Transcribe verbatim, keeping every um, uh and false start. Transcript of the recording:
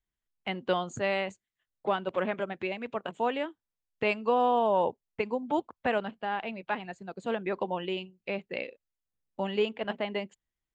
Entonces, cuando, por ejemplo, me piden mi portafolio, tengo, tengo un book, pero no está en mi página, sino que solo envío como un link, este, un link que no está indexado